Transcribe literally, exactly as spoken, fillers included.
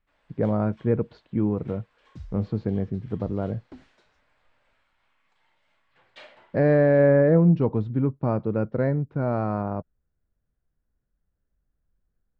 Si chiama Clear Obscure, non so se ne hai sentito parlare. È è un gioco sviluppato da trenta